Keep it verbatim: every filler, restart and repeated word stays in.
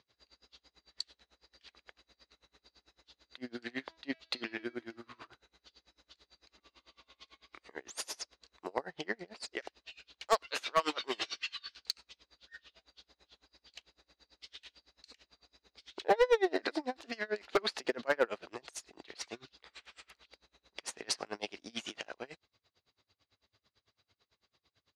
There's more here, yes? Yep. Oh, that's the wrong button. It doesn't have to be very close to get a bite out of them. That's interesting. Guess they just want to make it easy that way.